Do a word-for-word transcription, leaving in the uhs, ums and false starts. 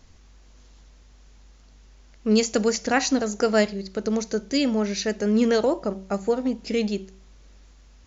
Мне с тобой страшно разговаривать, потому что ты можешь это ненароком оформить кредит.